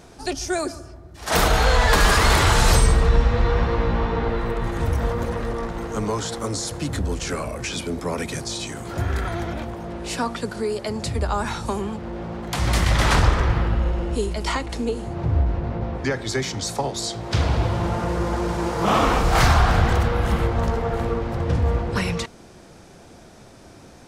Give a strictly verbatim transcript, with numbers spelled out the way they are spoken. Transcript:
The truth. A most unspeakable charge has been brought against you. Jacques Legree entered our home. He attacked me. The accusation is false.